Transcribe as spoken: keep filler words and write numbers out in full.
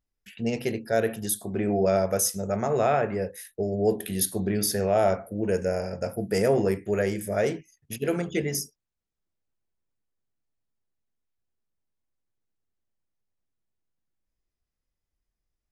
Que nem aquele cara que descobriu a vacina da malária, ou outro que descobriu, sei lá, a cura da, da rubéola e por aí vai. Geralmente eles.